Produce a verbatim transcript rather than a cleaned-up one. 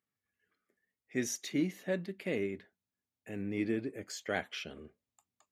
His teeth had decayed and needed extraction.